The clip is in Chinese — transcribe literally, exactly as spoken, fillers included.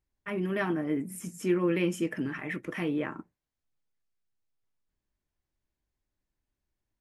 大运动量的肌肌肉练习可能还是不太一样。